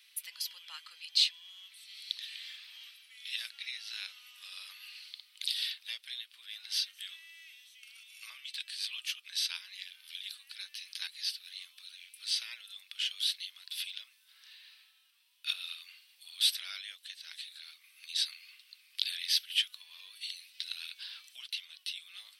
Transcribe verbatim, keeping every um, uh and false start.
Ste gospod Bakovič? Ja, gre za... Uh, najprej ne povem, da sem bil... Imam itak zelo čudne sanje, veliko krat in take stvari, ampak da bi pa sanjal, da bom pa šel snemati film uh, v Avstralijo, kaj takega nisem res pričakoval in da ultimativno